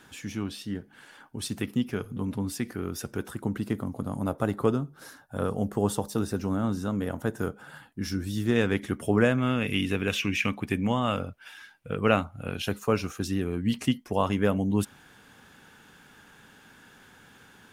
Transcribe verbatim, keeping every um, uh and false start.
un sujet aussi, aussi technique dont on sait que ça peut être très compliqué quand on n'a pas les codes. Euh, on peut ressortir de cette journée en se disant mais en fait je vivais avec le problème et ils avaient la solution à côté de moi. Euh, euh, voilà, euh, chaque fois je faisais huit clics pour arriver à mon dossier.